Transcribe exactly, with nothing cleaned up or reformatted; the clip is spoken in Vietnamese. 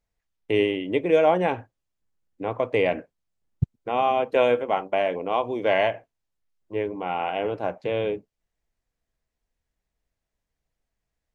Thì những cái đứa đó nha, nó có tiền, nó chơi với bạn bè của nó vui vẻ, nhưng mà em nói thật chứ